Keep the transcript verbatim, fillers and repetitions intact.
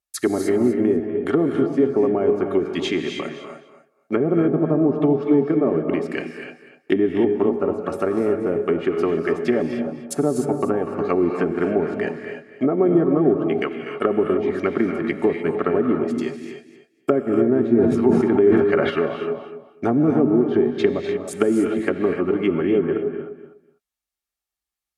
В скоморганизме громче всех ломаются кости черепа. Наверное, это потому, что ушные каналы близко. Или звук просто распространяется по еще целым костям, сразу попадая в слуховые центры мозга, на манер наушников, работающих на принципе костной проводимости. Так или иначе, звук передается хорошо. Намного лучше, чем от сдающих одно за другим ребер.